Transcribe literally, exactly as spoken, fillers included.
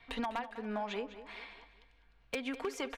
plus normal que de manger. Et du coup, c'est